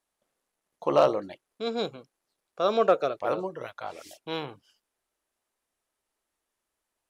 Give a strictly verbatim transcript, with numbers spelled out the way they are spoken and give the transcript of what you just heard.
కులాలు ఉన్నాయి. పదమూడు రకాల పదమూడు రకాలు ఉన్నాయి.